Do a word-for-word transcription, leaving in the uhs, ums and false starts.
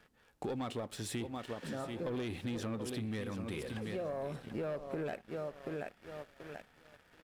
kun omat lapsesi, omat lapsesi no, oli niin sanotusti miedon tiellä. Joo, joo, kyllä, joo, kyllä, joo, kyllä.